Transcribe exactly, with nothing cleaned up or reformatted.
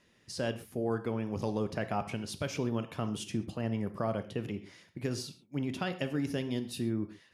said for going with a low-tech option, especially when it comes to planning your productivity. Because when you tie everything into